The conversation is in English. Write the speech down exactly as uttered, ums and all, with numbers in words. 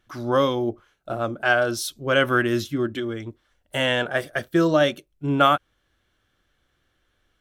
grow um, as whatever it is you're doing. And I, I feel like not